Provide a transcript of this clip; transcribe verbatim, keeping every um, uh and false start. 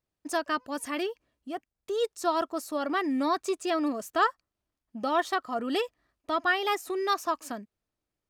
रोमाञ्चका पछाडि यति चर्को स्वरमा नचिच्याउनुहोस् त! दर्शकहरूले तपाईँलाई सुन्न सक्छन्।